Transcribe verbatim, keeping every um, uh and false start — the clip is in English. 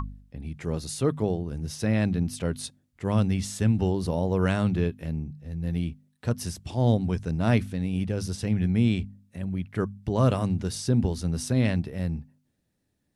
And he draws a circle in the sand and starts drawing these symbols all around it. And, and then he cuts his palm with a knife, and he does the same to me. And we drip blood on the symbols in the sand. And